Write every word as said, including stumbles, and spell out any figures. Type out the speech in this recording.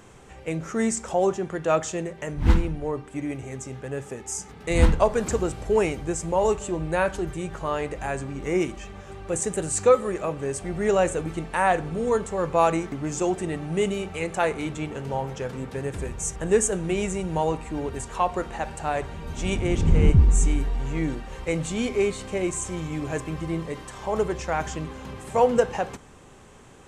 increased collagen production, and many more beauty enhancing benefits. And up until this point, this molecule naturally declined as we age. But since the discovery of this, we realized that we can add more into our body, resulting in many anti-aging and longevity benefits. And this amazing molecule is copper peptide G H K C U. And G H K C U has been getting a ton of attraction from the peptide